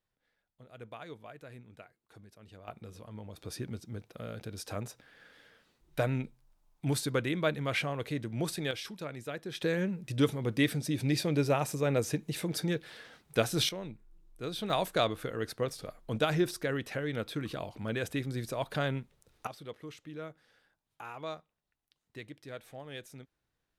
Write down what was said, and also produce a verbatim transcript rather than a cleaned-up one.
Und Adebayo weiterhin, und da können wir jetzt auch nicht erwarten, dass so einmal was passiert mit, mit äh, der Distanz, dann musst du bei den beiden immer schauen, okay, du musst den ja Shooter an die Seite stellen, die dürfen aber defensiv nicht so ein Desaster sein, dass es hinten nicht funktioniert. Das ist schon, das ist schon eine Aufgabe für Erik Spoelstra. Und da hilft Scary Terry natürlich auch. Ich meine, der ist defensiv jetzt auch kein absoluter Plusspieler, aber der gibt dir halt vorne jetzt eine